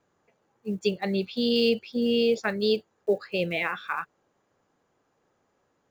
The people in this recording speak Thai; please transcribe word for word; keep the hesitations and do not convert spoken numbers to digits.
จริง ๆ อันนี้พี่ พี่ซันนี่โอเคไหมอะคะ?